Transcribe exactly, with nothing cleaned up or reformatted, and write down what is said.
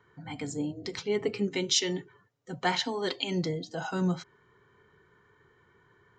magazine declared the convention the battle that ended the homophobia.